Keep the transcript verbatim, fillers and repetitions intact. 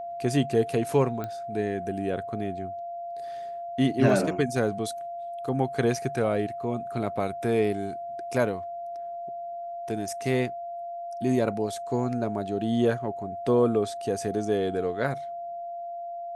que sí, que, que hay formas de, de lidiar con ello. ¿Y, y vos qué Claro. pensás? ¿Vos cómo crees que te va a ir con, con la parte del... Claro, tenés que lidiar vos con la mayoría o con todos los quehaceres de- del hogar.